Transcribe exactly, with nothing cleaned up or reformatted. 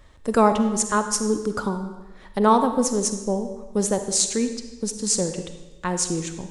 The garden was absolutely calm, and all that was visible was that the street was deserted, as usual.